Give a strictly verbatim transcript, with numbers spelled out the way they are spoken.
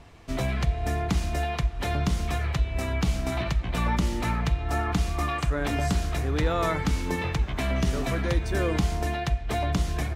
Friends, here we are. Show for day two.